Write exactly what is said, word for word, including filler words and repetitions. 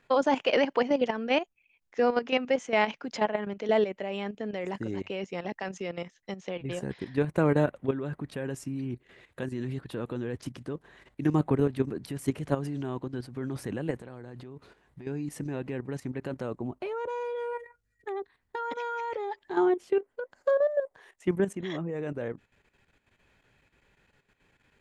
O sea, es que después de grande, como que empecé a escuchar realmente la letra y a entender las cosas Sí, que decían las canciones, en serio. exacto. Yo hasta ahora vuelvo a escuchar así canciones que escuchaba cuando era chiquito y no me acuerdo, yo, me- yo sé que estaba obsesionado con todo eso, pero no sé la letra ahora. Yo veo y se me va a quedar para siempre cantado como... Siempre así nomás voy a cantar.